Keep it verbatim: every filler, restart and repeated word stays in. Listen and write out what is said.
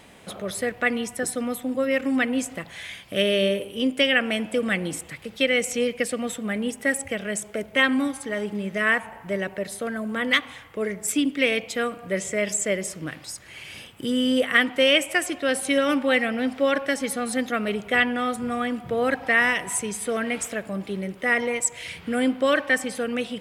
Por ser panistas, somos un gobierno humanista, eh, íntegramente humanista. ¿Qué quiere decir? Que somos humanistas, que respetamos la dignidad de la persona humana por el simple hecho de ser seres humanos. Y ante esta situación, bueno, no importa si son centroamericanos, no importa si son extracontinentales, no importa si son mexicanos,